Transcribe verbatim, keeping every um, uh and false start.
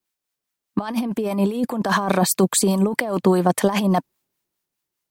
Vanhempieni liikuntaharrastuksiin lukeutuivat lähinnä